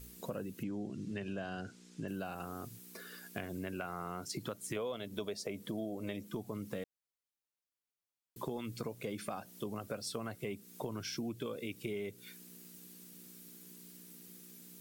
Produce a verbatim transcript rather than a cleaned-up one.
ancora di più nel, nella, eh, nella situazione dove sei tu, nel tuo contesto, incontro che hai fatto, una persona che hai conosciuto e che